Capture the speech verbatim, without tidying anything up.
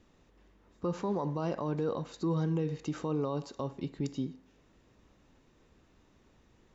Perform a buy order of two hundred fifty-four lots of equity.